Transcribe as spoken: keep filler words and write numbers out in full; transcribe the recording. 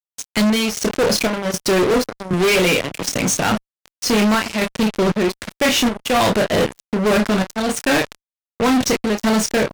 and these support astronomers do all sorts of really interesting stuff. So you might have people whose professional job it is to work on a telescope, one particular telescope